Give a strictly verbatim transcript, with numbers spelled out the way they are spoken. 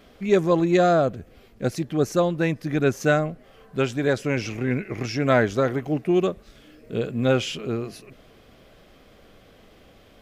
e avaliar a situação da integração das direções regionais da agricultura nas